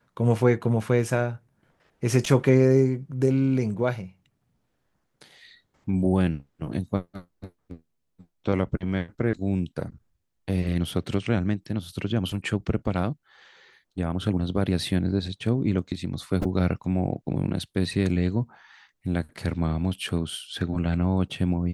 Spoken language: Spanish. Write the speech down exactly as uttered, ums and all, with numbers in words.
¿Cómo fue, cómo fue esa, ese choque de- del lenguaje? Bueno, en cuanto a la primera pregunta, eh, nosotros realmente, nosotros llevamos un show preparado, llevamos algunas variaciones de ese show y lo que hicimos fue jugar como, como una especie de Lego en la que armábamos shows según la noche,